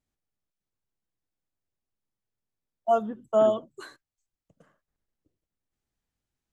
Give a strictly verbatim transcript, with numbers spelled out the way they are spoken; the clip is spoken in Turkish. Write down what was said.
Abi sağ ol.